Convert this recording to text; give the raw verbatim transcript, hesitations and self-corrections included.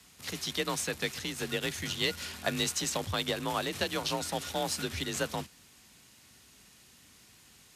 Critiqué dans cette crise des réfugiés, Amnesty s'en prend également à l'état d'urgence en France depuis les attentats.